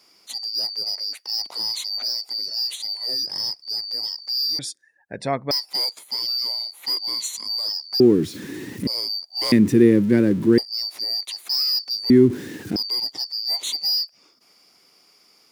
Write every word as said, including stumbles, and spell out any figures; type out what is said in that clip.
I talk about stores, and today I've got a great view.